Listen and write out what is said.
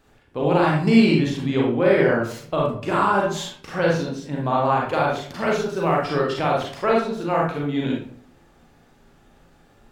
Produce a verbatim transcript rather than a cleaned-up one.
But what I need is to be aware of God's presence in my life, God's presence in our church, God's presence in our community.